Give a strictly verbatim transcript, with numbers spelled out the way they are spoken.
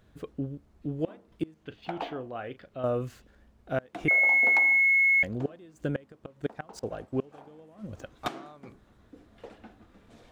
what is the future like of uh, his what is the makeup of the council like? Will they go along with him? Um,